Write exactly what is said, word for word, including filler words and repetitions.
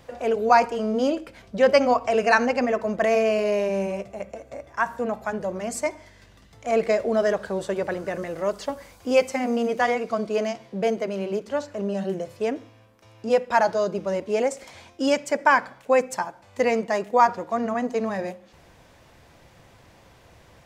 El White in Milk, yo tengo el grande que me lo compré eh, hace unos cuantos meses, el que, uno de los que uso yo para limpiarme el rostro, y este es mini talla que contiene veinte mililitros, el mío es el de cien, y es para todo tipo de pieles, y este pack cuesta treinta y cuatro con noventa y nueve.